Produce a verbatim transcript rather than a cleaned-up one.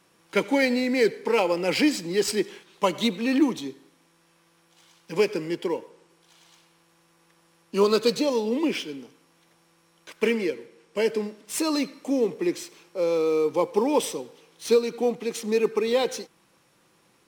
Какое они имеют право на жизнь, если погибли люди в этом метро? И он это делал умышленно, к примеру. Поэтому целый комплекс э, вопросов, целый комплекс мероприятий